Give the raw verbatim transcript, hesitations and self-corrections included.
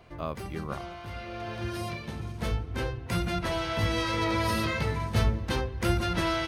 of Iran.